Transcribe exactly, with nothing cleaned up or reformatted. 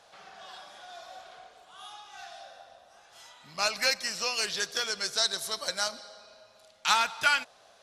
Malgré qu'ils ont rejeté le message de Frère Branham, attends.